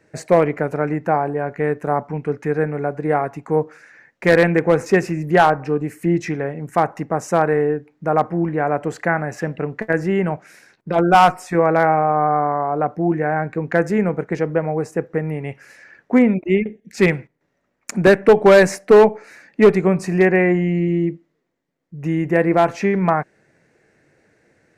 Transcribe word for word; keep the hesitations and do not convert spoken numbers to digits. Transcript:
storica tra l'Italia, che è tra appunto il Tirreno e l'Adriatico, che rende qualsiasi viaggio difficile. Infatti passare dalla Puglia alla Toscana è sempre un casino, dal Lazio alla, alla Puglia è anche un casino perché ci abbiamo questi Appennini. Quindi, sì, detto questo, io ti consiglierei di, di arrivarci in macchina